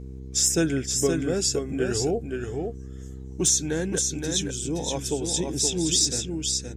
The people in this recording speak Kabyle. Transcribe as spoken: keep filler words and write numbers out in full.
S tallelt n wammas n lhu ussnan n Tizi Uzzu ɣef teɣzi n sin wussan.